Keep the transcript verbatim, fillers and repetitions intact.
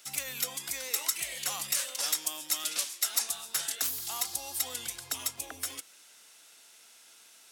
Que lo que, ah, está malo.